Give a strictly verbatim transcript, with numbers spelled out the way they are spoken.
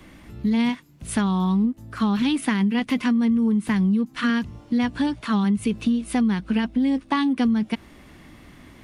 และสองขอให้ศาลรัฐธรรมนูญสั่งยุบพรรคและเพิกถอนสิทธิสมัครรับเลือกตั้งกรรมการ